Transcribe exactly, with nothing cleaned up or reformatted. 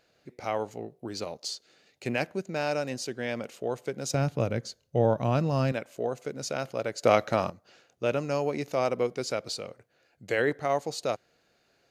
powerful results. Connect with Matt on Instagram at four fitness athletics or online at four fitness athletics dot com. Let him know what you thought about this episode. Very powerful stuff.